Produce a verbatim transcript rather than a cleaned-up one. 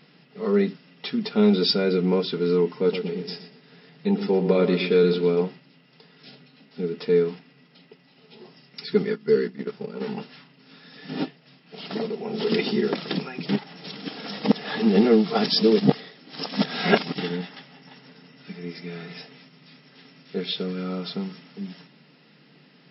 already two times the size of most of his little clutch mates. In full body shed as well. Look at the tail. It's going to be a very beautiful animal. There's some other ones over here. Like, and then what's doing? Yeah. Look at these guys. They're so awesome.